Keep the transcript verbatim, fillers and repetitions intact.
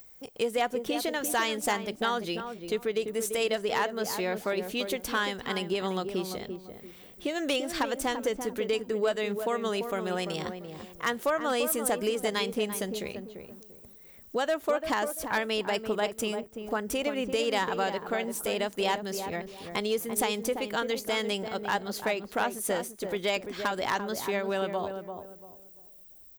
is the application of science and technology to predict the state of the atmosphere for a future time and a given location. Human beings have attempted to predict the weather informally for millennia, and formally since at least the nineteenth century. Weather forecasts are made by collecting quantitative data about the current state of the atmosphere and using scientific understanding of atmospheric processes to project how the atmosphere will evolve.